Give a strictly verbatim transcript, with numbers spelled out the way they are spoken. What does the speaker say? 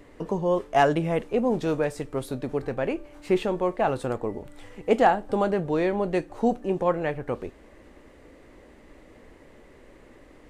Alcohol, aldehyde এবং জৈব acid প্রস্তুতি করতে পারি সেই সম্পর্কে আলোচনা করব। এটা তোমাদের বইয়ের মধ্যে খুব ইম্পর্টেন্ট একটা টপিক।